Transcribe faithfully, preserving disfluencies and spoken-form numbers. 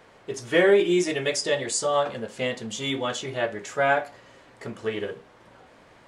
It's very easy to mix down your song in the Phantom G once you have your track completed.